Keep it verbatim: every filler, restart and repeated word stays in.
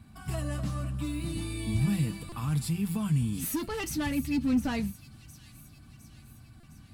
with R J Vani. Super Hits ninety-three point five.